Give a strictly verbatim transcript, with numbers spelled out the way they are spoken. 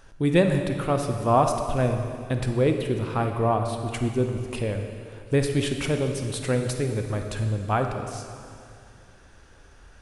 We then had to cross a vast plain and to wade through the high grass, which we did with care, lest we should tread on some strange thing that might turn and bite us.